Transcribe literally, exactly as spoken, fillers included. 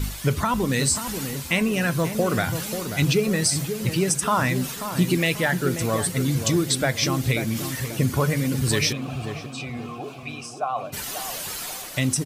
The problem is, the problem is any N F L quarterback, quarterback, and Jameis, if he has time, he can make accurate throws, and you do expect Sean Payton can put him in a position to be solid. And to